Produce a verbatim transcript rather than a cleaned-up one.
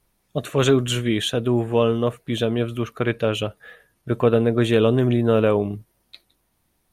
"Otworzył drzwi, szedł wolno w piżamie wzdłuż korytarza, wykładanego zielonym linoleum."